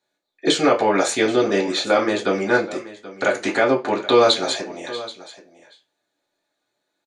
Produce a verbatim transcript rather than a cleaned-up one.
Es una población donde el Islam es dominante, practicado por todas las etnias.